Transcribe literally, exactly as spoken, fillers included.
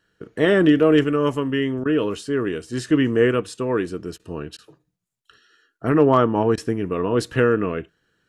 And you don't even know if I'm being real or serious. These could be made up stories at this point. I don't know why I'm always thinking about it. I'm always paranoid.